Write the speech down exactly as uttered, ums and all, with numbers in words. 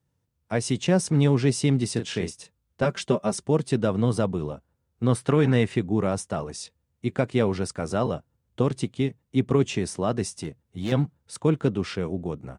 А сейчас мне уже семьдесят шесть, так что о спорте давно забыла, но стройная фигура осталась. И, как я уже сказала, тортики и прочие сладости ем сколько душе угодно.